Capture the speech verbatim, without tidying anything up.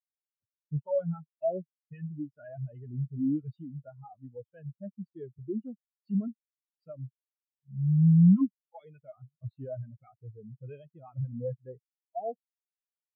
Nu står jeg her, og heldigvis er jeg her ikke alene, fordi ude i regien, der har vi vores fantastiske producer, Simon, som nu går ind ad døren og siger, at han er klar til at sende. Så det er rigtig rart, at han er med os i dag. Og